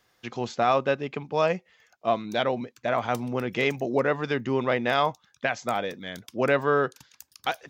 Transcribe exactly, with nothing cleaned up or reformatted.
style that they can play. Um, that'll that'll have them win a game. But whatever they're doing right now, that's not it, man. Whatever. I,